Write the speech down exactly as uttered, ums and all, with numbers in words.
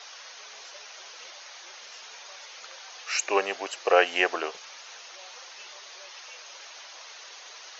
Что-нибудь про еблю.